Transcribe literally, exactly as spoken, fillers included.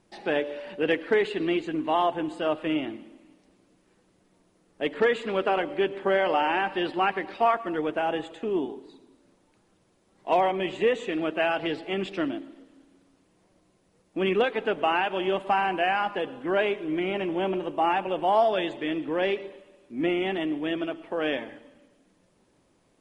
aspect that a Christian needs to involve himself in. A Christian without a good prayer life is like a carpenter without his tools, or a musician without his instrument. When you look at the Bible, you'll find out that great men and women of the Bible have always been great men and women of prayer.